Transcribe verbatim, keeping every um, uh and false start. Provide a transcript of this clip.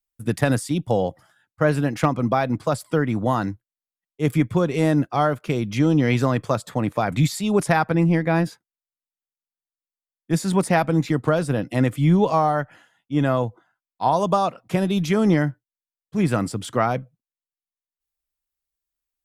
the Tennessee poll, President Trump and Biden plus thirty-one. If you put in R F K Junior, he's only plus twenty-five. Do you see what's happening here, guys? This is what's happening to your president. And if you are, you know, all about Kennedy Junior, please unsubscribe.